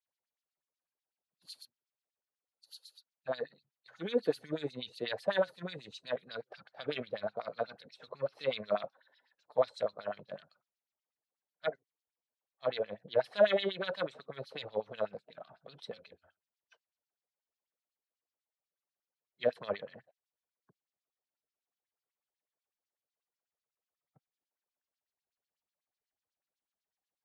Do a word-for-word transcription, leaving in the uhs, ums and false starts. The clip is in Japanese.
はい。フルーツスムージーにして、野菜はスムージーにしない、なんか食べるみたいな、なんかなかったっけ、食物繊維が壊しちゃうからみたいな。あるあるよね。野菜が多分食物繊維豊富なんだっけな。どっちだっけな。やつもあるよね。